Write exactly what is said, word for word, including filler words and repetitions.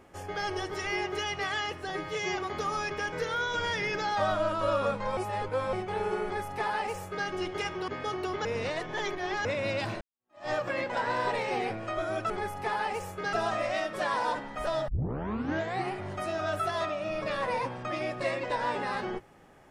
Everybody put to the sky, smell it out. So